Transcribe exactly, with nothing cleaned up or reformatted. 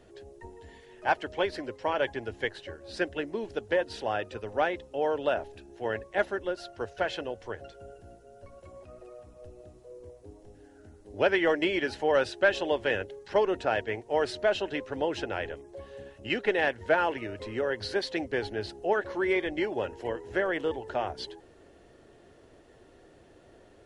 After placing the product in the fixture, simply move the bed slide to the right or left for an effortless professional print. Whether your need is for a special event, prototyping, or specialty promotion item, you can add value to your existing business or create a new one for very little cost.